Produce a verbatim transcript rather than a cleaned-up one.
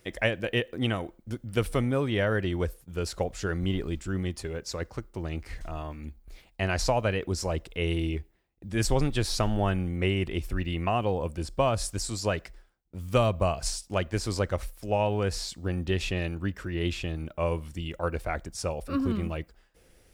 It, I, it, you know, the, the familiarity with the sculpture immediately drew me to it. So I clicked the link, um, and I saw that it was like a, this wasn't just someone made a three D model of this bust. This was like the bust. Like this was like a flawless rendition, recreation of the artifact itself, including mm-hmm. like